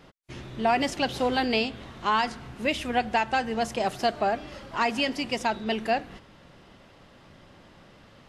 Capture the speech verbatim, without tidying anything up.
lioness club Solan ने आज विश्व रक्तदाता दिवस के अवसर पर आईजीएमसी के साथ मिलकर